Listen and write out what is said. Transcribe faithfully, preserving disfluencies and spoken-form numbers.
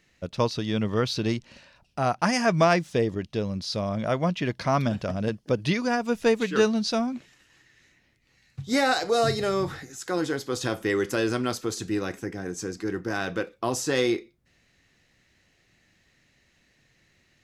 at Tulsa University. Uh, I have my favorite Dylan song. I want you to comment on it, but do you have a favorite sure. Dylan song? Yeah, well, you know, scholars aren't supposed to have favorites. I'm not supposed to be like the guy that says good or bad, but I'll say